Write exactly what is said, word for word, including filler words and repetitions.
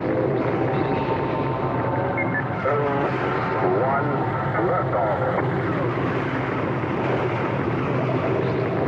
One, liftoff.